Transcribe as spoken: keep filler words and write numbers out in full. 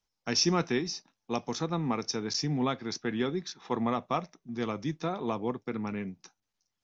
Així mateix, la posada en marxa de simulacres periòdics formarà part de la dita labor permanent.